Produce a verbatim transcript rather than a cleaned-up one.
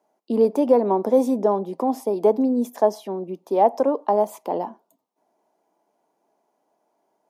Il est également président du conseil d'administration du Teatro alla Scala.